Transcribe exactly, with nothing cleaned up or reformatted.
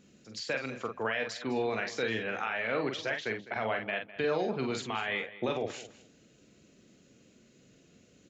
seven for grad school, and I studied at I O, which is actually how I met Bill, who was my level